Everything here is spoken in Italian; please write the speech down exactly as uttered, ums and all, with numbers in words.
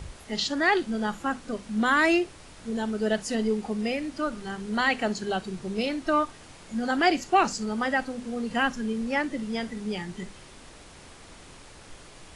E Chanel non ha fatto mai una moderazione di un commento, non ha mai cancellato un commento, non ha mai risposto, non ha mai dato un comunicato, né niente, di niente, di niente.